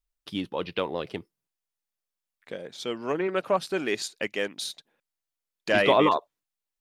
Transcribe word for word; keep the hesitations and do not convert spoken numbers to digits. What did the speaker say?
he is, but I just don't like him. Okay, so run him across the list against David. He's got a lot.